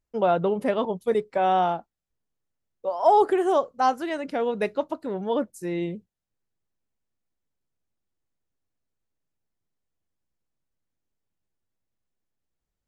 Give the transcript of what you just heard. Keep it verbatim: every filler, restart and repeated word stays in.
거야. 너무 배가 고프니까. 어, 그래서 나중에는 결국 내 것밖에 못 먹었지.